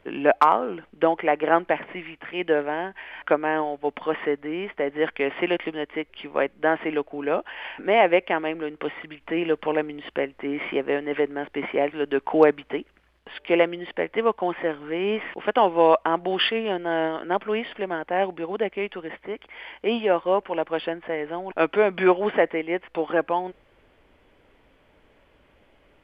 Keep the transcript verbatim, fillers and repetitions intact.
le hall, donc la grande partie vitrée devant, comment on va procéder, c'est-à-dire que c'est le club nautique qui va être dans ces locaux-là, mais avec quand même là, une possibilité là, pour la municipalité, s'il y avait un événement spécial, là, de cohabiter. Ce que la municipalité va conserver, au fait, on va embaucher un, un employé supplémentaire au bureau d'accueil touristique et il y aura pour la prochaine saison un peu un bureau satellite pour répondre